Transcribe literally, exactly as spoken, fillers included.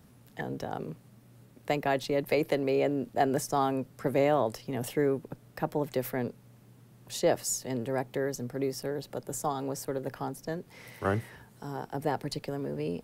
And um, thank God she had faith in me, and, and the song prevailed, you know, through a couple of different shifts in directors and producers, but the song was sort of the constant right. uh, of that particular movie.